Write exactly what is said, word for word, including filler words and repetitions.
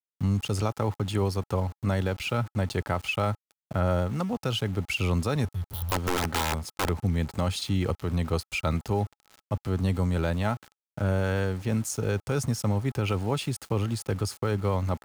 Przez lata uchodziło za to najlepsze, najciekawsze, no bo też jakby przyrządzenie wymaga sporych umiejętności, odpowiedniego sprzętu, odpowiedniego mielenia, więc to jest niesamowite, że Włosi stworzyli z tego swojego